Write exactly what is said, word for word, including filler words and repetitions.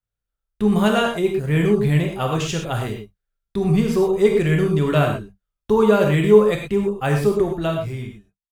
तुम्हाला एक रेणू घेणे आवश्यक आहे, तुम्ही जो एक रेणू निवडाल तो या रेडिओॲक्टिव्ह आयसोटोपला घेईल.